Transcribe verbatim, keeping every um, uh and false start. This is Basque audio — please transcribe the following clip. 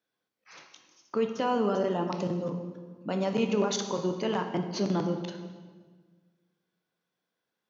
Koitadua dela ematen du, baina diru asko dutela entzuna dut.